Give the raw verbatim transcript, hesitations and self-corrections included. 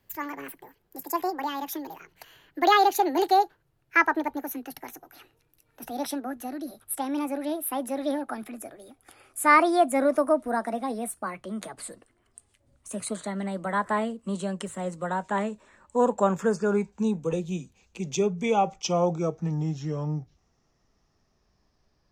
Stronger बना सकते हो, जिसके चलते बढ़िया इरेक्शन मिलेगा। बढ़िया इरेक्शन मिलके आप अपनी पत्नी को संतुष्ट कर सकोगे। दोस्तों इरेक्शन बहुत जरूरी है, स्टेमिना जरूरी है, साइज जरूरी है और कॉन्फिडेंस जरूरी है। सारी ये जरूरतों को पूरा करेगा ये स्पार्टिंग कैप्सूल। सेक्सुअल स्टेमिना बढ़ाता है, निजी अंग की साइज बढ़ाता है और कॉन्फिडेंस लेवल इतनी बढ़ेगी कि जब भी आप चाहोगे अपने निजी अंग